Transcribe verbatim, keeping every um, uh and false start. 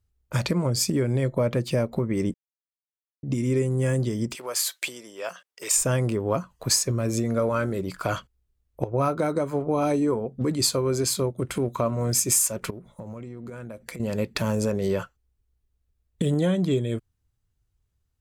ate mu nsi yonna ekwata kyakubiri ddirira ennyanja eyitibwa Superior esangibwa ku ssemazinga wa Amerika. Obwagaagavu bwayo bugisobozesa okutuuka mu nsi ssatu omuli Uganda, Kenya ne Tanzania. Ennyanja eno